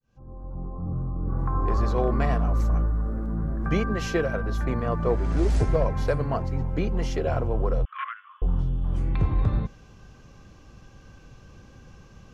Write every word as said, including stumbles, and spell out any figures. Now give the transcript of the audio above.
There's this old man out front, beating the shit out of this female Toby. Beautiful dog, seven months. He's beating the shit out of her with a